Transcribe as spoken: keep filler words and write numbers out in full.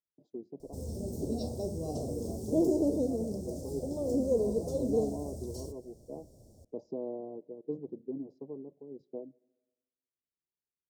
المهم هي اللي طيب اه تتغرب وبتاع، بس آه، تظبط الدنيا السفر ده كويس فعلا.